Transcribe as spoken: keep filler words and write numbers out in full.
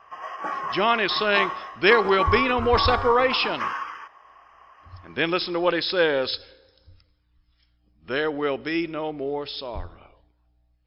John is saying there will be no more separation. And then listen to what he says. There will be no more sorrow.